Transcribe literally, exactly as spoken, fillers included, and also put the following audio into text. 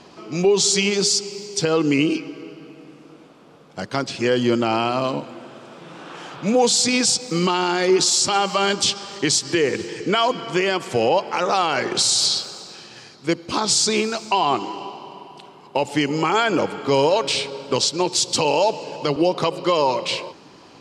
Moses, tell me. I can't hear you now. Moses, my servant, is dead. Now therefore arise. The passing on of a man of God does not stop the work of God.